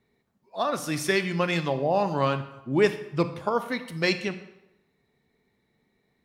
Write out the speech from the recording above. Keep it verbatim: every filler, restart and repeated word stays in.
honestly save you money in the long run with the perfect make and